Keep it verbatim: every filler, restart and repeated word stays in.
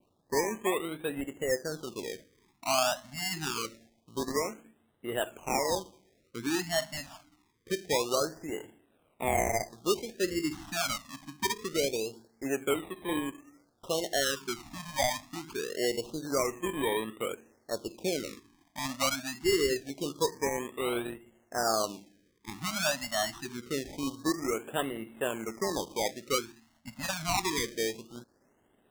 Very important for you to pay attention to this. Uh, we have video, we have power, we have this picture right here. Uh, this is for you to set up. If you put it together, it will basically turn off the C D R feature, or the C D R video input of the camera. And what it is, you can put down a, um, video device so you can see video coming from the camera shot, because if you don't have it like this,